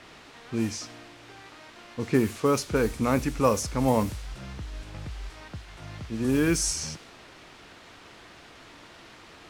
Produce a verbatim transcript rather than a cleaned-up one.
Please. Okay, first pack, ninety plus, come on. It is...